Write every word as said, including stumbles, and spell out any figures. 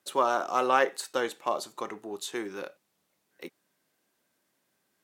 That's why I liked those parts of God of War two that